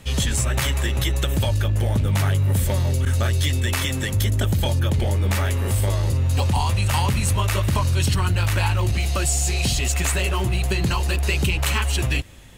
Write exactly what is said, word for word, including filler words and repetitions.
I get the get the fuck up on the microphone. I get the get the get the fuck up on the microphone. Yo, all these all these motherfuckers trying to battle be facetious, cause they don't even know that they can capture the